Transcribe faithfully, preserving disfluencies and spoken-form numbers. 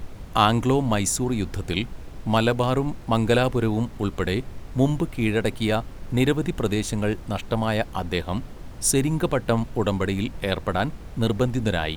Anglo Mysore യുദ്ധത്തിൽ മലബാറും മംഗലാപുരവും ഉൾപ്പെടെ മുമ്പ് കീഴടക്കിയ നിരവധി പ്രദേശങ്ങൾ നഷ്ടമായ അദ്ദേഹം സെരിംഗപട്ടം ഉടമ്പടിയിൽ ഏർപ്പെടാൻ നിർബന്ധിതനായി.